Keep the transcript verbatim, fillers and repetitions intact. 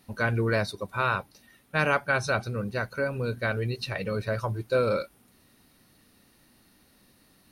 ของการดูแลสุขภาพได้รับการสนับสนุนจากเครื่องมือการวินิจฉัยโดยใช้คอมพิวเตอร์